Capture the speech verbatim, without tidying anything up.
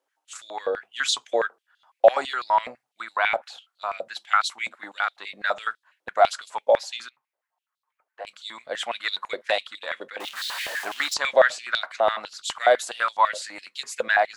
for your support all year long. We wrapped, uh, this past week, we wrapped another Nebraska football season. Thank you. I just want to give a quick thank you to everybody that reads Hail Varsity dot com, that subscribes to Hail Varsity, that gets the magazine.